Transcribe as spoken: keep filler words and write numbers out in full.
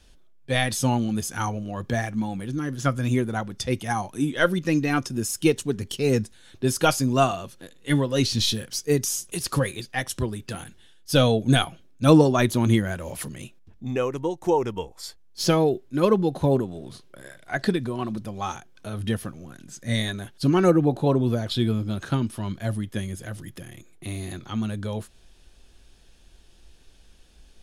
bad song on this album or a bad moment. There's not even something here that I would take out. Everything down to the skits with the kids discussing love in relationships. It's it's great. It's expertly done. So no, no lowlights on here at all for me. Notable quotables. So notable quotables. I could have gone with a lot of different ones. And so my notable quotables are actually going to come from Everything is Everything. And I'm going to go